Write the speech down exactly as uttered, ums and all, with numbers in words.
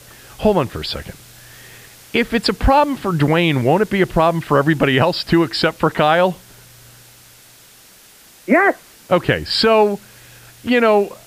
Hold on for a second. If it's a problem for Dwayne, won't it be a problem for everybody else too, except for Kyle? Yes. Okay, so, you know,